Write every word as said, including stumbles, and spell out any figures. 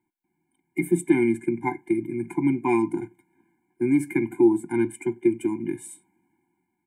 If a stone is compacted in the common bile duct, then this can cause an obstructive jaundice.